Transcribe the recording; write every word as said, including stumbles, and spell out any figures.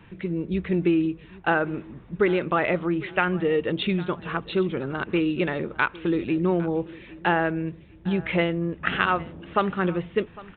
You can you can be um, brilliant by every standard and choose not to have children, and that be, you know, absolutely normal. Um, you can have some kind of a sim-